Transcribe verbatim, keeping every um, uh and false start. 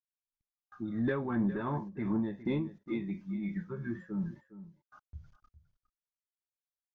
Yella wanda tignatin ideg yegdel usunnig.